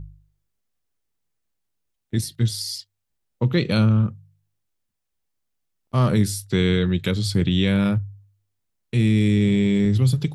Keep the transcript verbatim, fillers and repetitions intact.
Es, es, ok, ah, ah, este, mi caso sería, eh, es bastante